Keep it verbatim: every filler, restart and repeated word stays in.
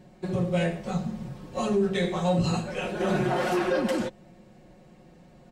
पर बैठता हूँ और उल्टे पांव भाग करता हूँ।